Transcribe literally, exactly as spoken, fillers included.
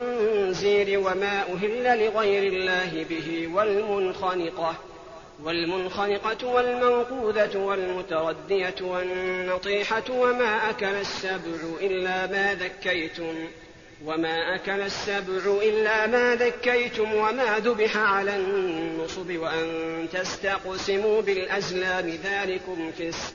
والخنزير وما أهل لغير الله به والمنخنقة والمنخنقة والموقوذة والمتردية والنطيحة وما أكل السبع إلا ما ذكيتم وما أكل السبع إلا ما ذكيتم وما ذبح على النصب وأن تستقسموا بالأزلام ذلكم فسق